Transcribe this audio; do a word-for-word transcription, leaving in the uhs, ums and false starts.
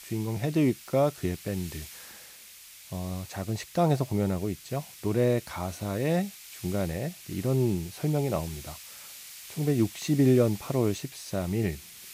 주인공 헤드윅과 그의 밴드, 어, 작은 식당에서 공연하고 있죠. 노래 가사의 중간에 이런 설명이 나옵니다. 천구백육십일 년 팔월 십삼일